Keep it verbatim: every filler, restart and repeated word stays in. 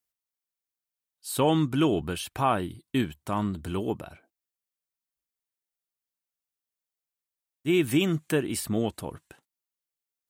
Som blåbärspaj utan blåbär. Det är vinter i Småtorp.